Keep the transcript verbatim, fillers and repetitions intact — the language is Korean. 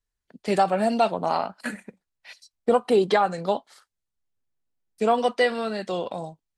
대답을 한다거나 그렇게 얘기하는 거? 그런 것 때문에도 어.